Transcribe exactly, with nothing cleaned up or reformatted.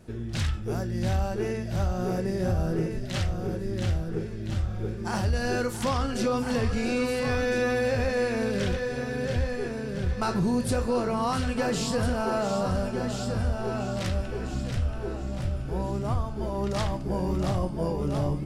علي علي علي علي علي علي أهل عرفان جملگی مبهوت قرآن گشتن مولا مولا مولا مولا